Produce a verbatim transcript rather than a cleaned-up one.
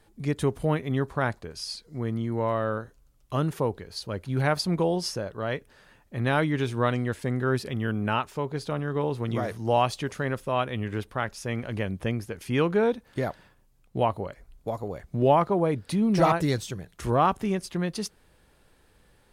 get to a point in your practice when you are unfocused, like you have some goals set, right? And now you're just running your fingers and you're not focused on your goals, when you've right. lost your train of thought and you're just practicing, again, things that feel good, yeah. walk away. Walk away. Walk away. Do not... Drop the instrument. Drop the instrument. Just